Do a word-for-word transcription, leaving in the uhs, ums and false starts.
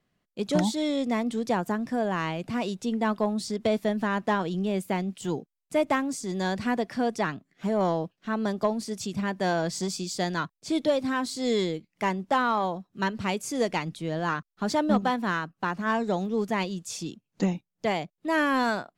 也就是男主角张克莱，他一进到公司被分发到营业三组，在当时呢，他的科长还有他们公司其他的实习生啊，其实对他是感到蛮排斥的感觉啦，好像没有办法把他融入在一起。嗯、对对，那